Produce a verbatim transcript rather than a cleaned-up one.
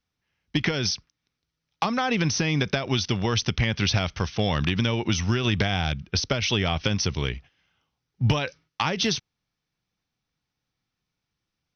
Because I'm not even saying that that was the worst the Panthers have performed, even though it was really bad, especially offensively. But I just